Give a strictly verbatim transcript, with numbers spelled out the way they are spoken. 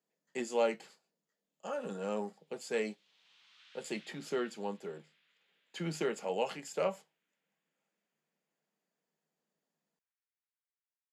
is like, I don't know, let's say, let's say two-thirds, one-third. Two-thirds halachic stuff,